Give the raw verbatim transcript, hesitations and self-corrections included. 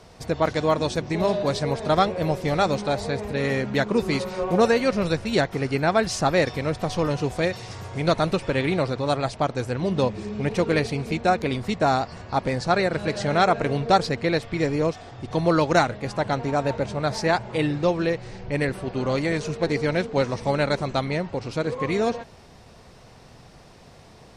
Este Parque Eduardo séptimo pues se mostraban emocionados tras este Via Crucis. Uno de ellos nos decía que le llenaba el saber que no está solo en su fe, viendo a tantos peregrinos de todas las partes del mundo. Un hecho que les incita, que le incita a pensar y a reflexionar, a preguntarse qué les pide Dios y cómo lograr que esta cantidad de personas sea el doble en el futuro. Y en sus peticiones, pues los jóvenes rezan también por sus seres queridos